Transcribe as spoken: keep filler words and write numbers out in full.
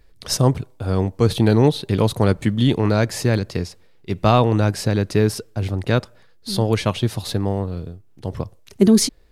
Simple, euh, on poste une annonce et lorsqu'on la publie, on a accès à l'A T S. Et pas on a accès à l'A T S H vingt-quatre sans mmh. rechercher forcément euh, d'emploi. Et donc si